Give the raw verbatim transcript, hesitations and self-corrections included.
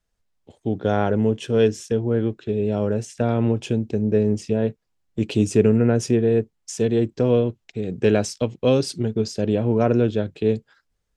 jugar mucho este juego que ahora está mucho en tendencia y, y que hicieron una serie, serie y todo, que The Last of Us me gustaría jugarlo ya que